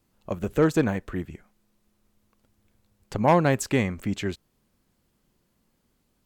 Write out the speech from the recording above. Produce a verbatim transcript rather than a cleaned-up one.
of the Thursday night preview. Tomorrow night's game features